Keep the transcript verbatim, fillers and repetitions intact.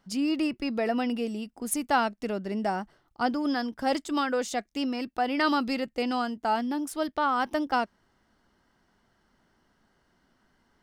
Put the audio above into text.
GDP. ಬೆಳವಣಿಗೆಲಿ ಕುಸಿತ ಆಗ್ತಿರೋದ್ರಿಂದ ಅದು ನನ್ ಖರ್ಚ್ ಮಾಡೋ ಶಕ್ತಿ ಮೇಲ್ ಪರಿಣಾಮ ಬೀರುತ್ತೇನೋ ಅಂತ ನಂಗ್ ಸ್ವಲ್ಪ ಆತಂಕ.